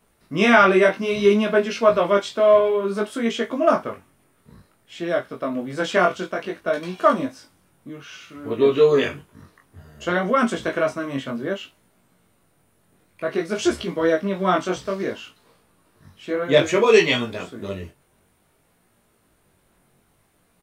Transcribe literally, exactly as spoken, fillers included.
Nie, ale jak nie, jej nie będziesz ładować, to zepsuje się akumulator. Się, jak to tam mówi, zasiarczy tak jak ten i koniec. Już... Odładowuję. Trzeba ją włączać tak raz na miesiąc, wiesz? Tak jak ze wszystkim, bo jak nie włączasz, to wiesz. Się... Ja przewody nie mam tam do niej.